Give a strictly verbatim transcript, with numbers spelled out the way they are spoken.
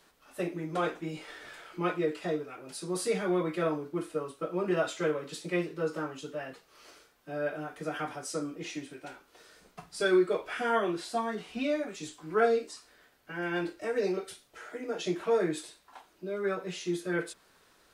I think we might be might be okay with that one. So we'll see how well we get on with wood fills, but I won't do that straight away, just in case it does damage the bed, because uh, I have had some issues with that. So we've got power on the side here, which is great, and everything looks pretty much enclosed. No real issues there at all.